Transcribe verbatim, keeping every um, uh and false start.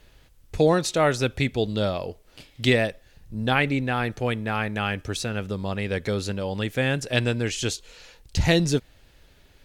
porn stars that people know get ninety-nine point nine nine percent of the money that goes into OnlyFans, and then there's just tens of